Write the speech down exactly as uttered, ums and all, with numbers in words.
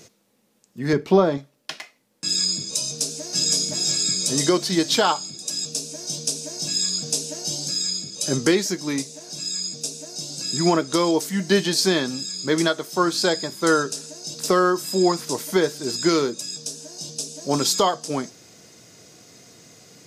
You hit play. And you go to your chop. And basically, you want to go a few digits in. Maybe not the first, second, third. Third, fourth, or fifth is good on the start point.